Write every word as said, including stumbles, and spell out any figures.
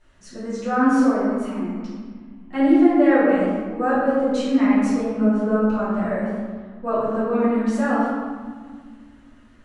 with his drawn sword in his hand. And even therewith, what with the two knights being both low upon the earth, what with the woman herself,